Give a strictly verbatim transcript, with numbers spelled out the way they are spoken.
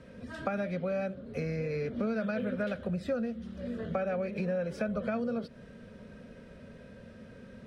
para que puedan eh, programar, ¿verdad?, las comisiones para ir analizando cada una de las